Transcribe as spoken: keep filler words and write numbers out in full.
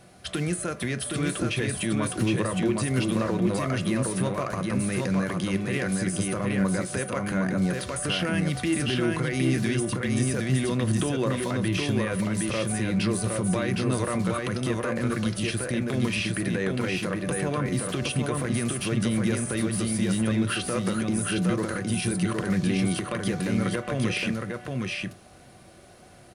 что не соответствует участию Москвы в работе Международного агентства по атомной энергии. Реакции со стороны МАГАТЭ пока нет. США не передали Украине двести пятьдесят миллионов долларов, обещанные администрацией Джозефа Байдена в рамках пакета энергетической помощи, передает Рейтер. По словам источников агентства, деньги остаются в Соединенных Штатах из-за бюрократических промедлений. Пакет энергопомощи.